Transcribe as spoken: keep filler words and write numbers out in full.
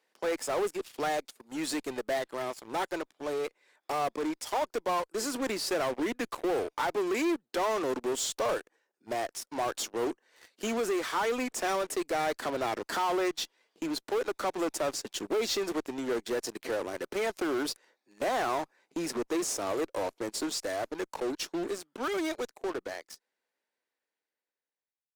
play it because I always get flagged for music in the background, so I'm not going to play it. Uh, but he talked about, this is what he said, I'll read the quote. I believe Darnold will start, Matt Martz wrote. He was a highly talented guy coming out of college. He was put in a couple of tough situations with the New York Jets and the Carolina Panthers. Now, he's with a solid offensive staff and a coach who is brilliant with quarterbacks.